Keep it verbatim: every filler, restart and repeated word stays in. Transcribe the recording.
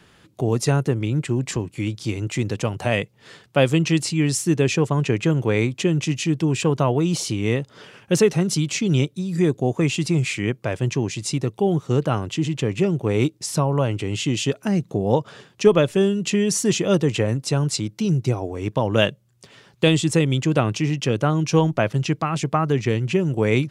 国家的民主处于严峻的状态， 百分之七十四 的受访者认为政治制度受到威胁。而在谈及去年一月国会事件时， 百分之五十七 的共和党支持者认为骚乱人士是爱国，只有 百分之四十二 的人将其定调为暴乱。但是在民主党支持者当中， 百分之八十八 的人认为